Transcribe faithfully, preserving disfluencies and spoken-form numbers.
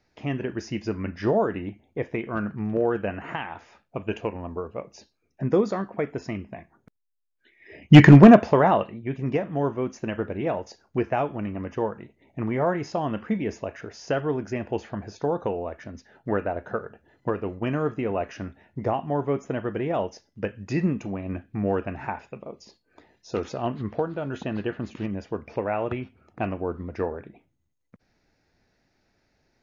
candidate receives a majority if they earn more than half of the total number of votes. And those aren't quite the same thing. You can win a plurality. You can get more votes than everybody else without winning a majority. And we already saw in the previous lecture several examples from historical elections where that occurred, where the winner of the election got more votes than everybody else, but didn't win more than half the votes. So it's important to understand the difference between this word plurality and the word majority.